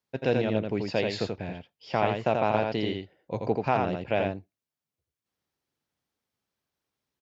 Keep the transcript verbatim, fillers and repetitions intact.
Y dynion y bwytai swper, llaeth a bara du o gwpanau pren.